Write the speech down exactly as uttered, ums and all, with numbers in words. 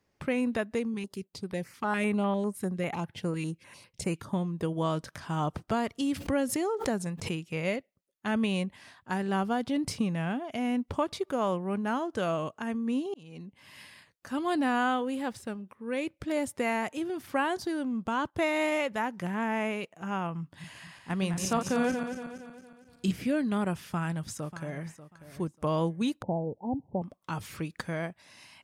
praying that they make it to the finals and they actually take home the World Cup. But if Brazil doesn't take it, I mean, I love Argentina and Portugal, Ronaldo. I mean, come on now. We have some great players there. Even France with Mbappe, that guy. Um, I mean, I mean soccer. soccer. If you're not a fan of soccer, fan of soccer football, we call, I'm from Africa.